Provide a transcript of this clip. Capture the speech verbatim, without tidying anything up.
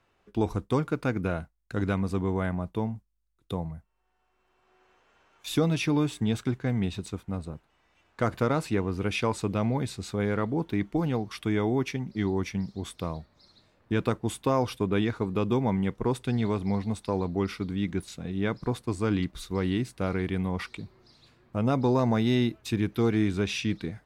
плохо только тогда, когда мы забываем о том, кто мы. Все началось несколько месяцев назад. Как-то раз я возвращался домой со своей работы и понял, что я очень и очень устал. Я так устал, что, доехав до дома, мне просто невозможно стало больше двигаться, и я просто залип в своей старой реношке. Она была моей территорией защиты.